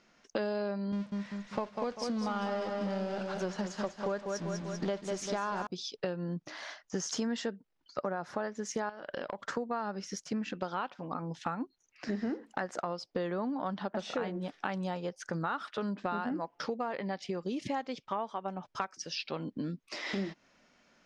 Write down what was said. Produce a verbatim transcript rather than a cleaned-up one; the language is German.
ähm, vor kurzem mal, eine, also das heißt vor kurzem, letztes Jahr habe ich ähm, systemische, oder vorletztes Jahr, äh, Oktober, habe ich systemische Beratung angefangen. Mhm. als Ausbildung und habe das ein, ein Jahr jetzt gemacht und war mhm. im Oktober in der Theorie fertig, brauche aber noch Praxisstunden. Mhm.